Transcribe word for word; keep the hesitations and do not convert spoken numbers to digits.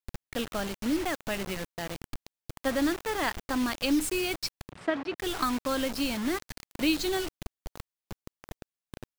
Medical ಕಾಲೇಜಿನಿಂದ ಪಡೆದಿರುತ್ತಾರೆ. ತದನಂತರ ತಮ್ಮ M C H surgical ಆಂಕಾಲಜಿಯನ್ನು regional